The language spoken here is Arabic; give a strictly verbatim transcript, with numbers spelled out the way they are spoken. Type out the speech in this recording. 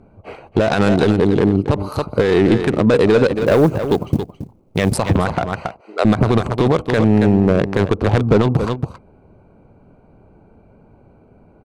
لا انا ال- ال- ال- الطبخ آه، يمكن بدأ بدأ الاول في اكتوبر. يعني صح، معاك حق. اما احنا كنا في اكتوبر كان كان كنت بحب نطبخ